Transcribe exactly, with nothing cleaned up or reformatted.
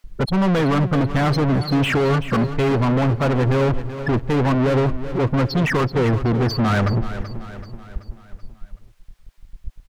But someone may run from a castle to the seashore, from a cave on one side of a hill to a cave on the other, or from a seashore cave to a distant island.